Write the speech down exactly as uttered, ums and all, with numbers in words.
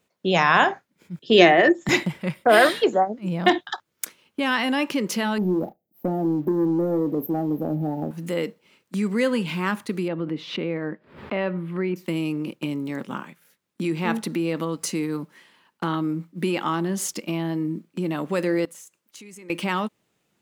Yeah, he is for a reason. Yeah. Yeah, and I can tell you from being married as long as I have that you really have to be able to share everything in your life. You have mm-hmm. to be able to um, be honest and, you know, whether it's choosing the couch